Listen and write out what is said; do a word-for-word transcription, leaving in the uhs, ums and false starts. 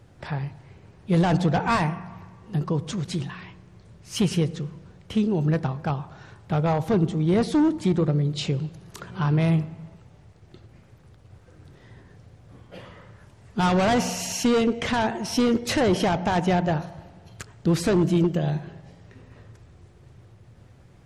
看，也让主的爱能够住进来。谢谢主，听我们的祷告，祷告奉主耶稣基督的名求，阿们。啊，我来先看，先测一下大家的读圣经的